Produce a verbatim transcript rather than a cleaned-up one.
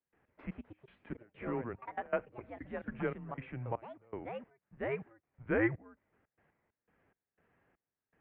teach to their children. That's what the younger generation must know. They, they, they were